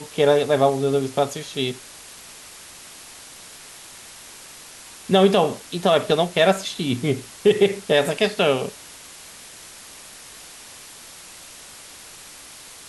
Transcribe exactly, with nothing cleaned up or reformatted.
queira levar os meus amigos pra assistir. Não, então, então é porque eu não quero assistir. Essa é a questão.